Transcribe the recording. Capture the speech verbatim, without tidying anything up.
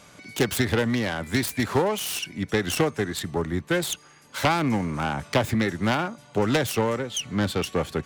και ψυχραιμία. Δυστυχώς οι περισσότεροι συμπολίτες χάνουν καθημερινά πολλές ώρες μέσα στο αυτοκίνητο.